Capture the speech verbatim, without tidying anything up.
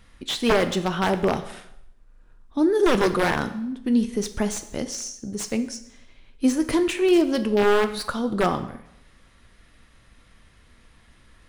reached the edge of a high bluff. On the level ground, beneath this precipice, said the Sphinx, is the country of the dwarves called Gomer.